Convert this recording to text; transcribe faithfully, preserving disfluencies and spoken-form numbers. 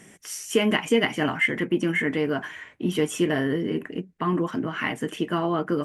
先感谢感谢老师，这毕竟是这个一学期了，帮助很多孩子提高啊各个